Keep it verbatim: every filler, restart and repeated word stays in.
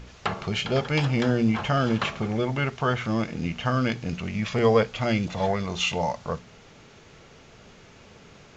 push it up in here and you turn it. You put a little bit of pressure on it and you turn it until you feel that tang fall into the slot right.